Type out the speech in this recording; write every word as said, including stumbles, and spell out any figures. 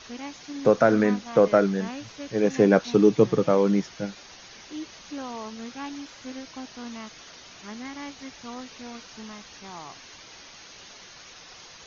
Totalmente, totalmente. Eres el absoluto protagonista.